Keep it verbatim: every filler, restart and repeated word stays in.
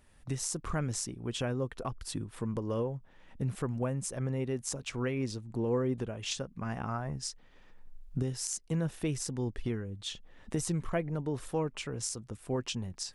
This supremacy which I looked up to from below, and from whence emanated such rays of glory that I shut my eyes, this ineffaceable peerage, this impregnable fortress of the fortunate,